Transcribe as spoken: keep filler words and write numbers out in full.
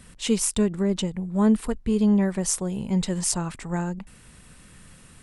She stood rigid, one foot beating nervously into the soft rug.